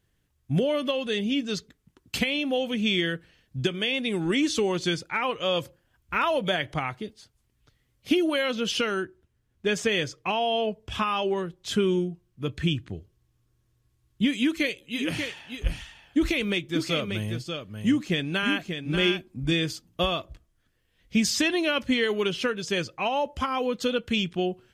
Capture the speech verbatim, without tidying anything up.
More, though, than he just came over here demanding resources out of our back pockets, he wears a shirt that says all power to the people. You you can't you, you can't you, you can't make this you can't up, make man. this up, man. You cannot, you cannot make this up. He's sitting up here with a shirt that says all power to the people,